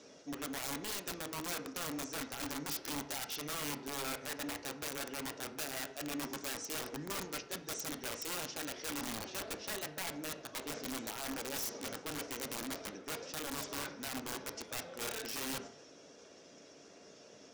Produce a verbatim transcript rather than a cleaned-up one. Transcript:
المعلمين لما النواب بتاعهم ما زالت عندها المشكله بتاع شنايد هذا نعترف بها ولا لا نعترف بها ان نوفو فرنسيه اليوم باش تبدا السنه الدراسيه ان شاء الله خير من المشاكل ان شاء الله بعد ما يتفق من العام الرئاسي كنا في هذا المقطع بالذات ان شاء الله نصل نعملوا اتفاق جيد